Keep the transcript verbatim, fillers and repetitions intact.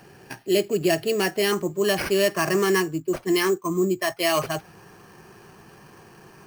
leku jakin batean populazioek harremanak dituztenean komunitatea osatzen.